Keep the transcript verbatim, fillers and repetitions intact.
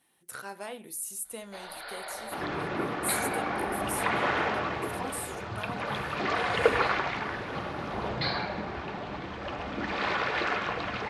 Travail, le système éducatif, donc le système professionnel en France, je parle, euh,